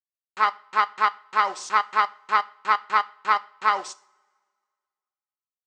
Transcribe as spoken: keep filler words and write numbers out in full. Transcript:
House, house, house, house, house, house, house.